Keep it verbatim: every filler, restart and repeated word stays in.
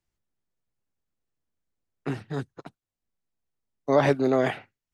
واحد من واحد.